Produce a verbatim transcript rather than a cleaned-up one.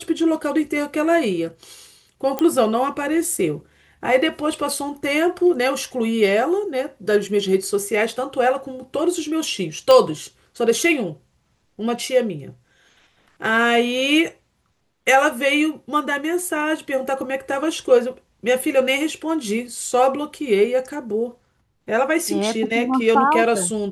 pedir o local do enterro que ela ia. Conclusão, não apareceu. Aí depois passou um tempo, né? Eu excluí ela, né? Das minhas redes sociais, tanto ela como todos os meus tios, todos. Só deixei um, uma tia minha. Aí ela veio mandar mensagem, perguntar como é que estavam as coisas. Minha filha, eu nem respondi, só bloqueei e acabou. Ela vai É sentir, porque né, que não eu não quero falta. assunto.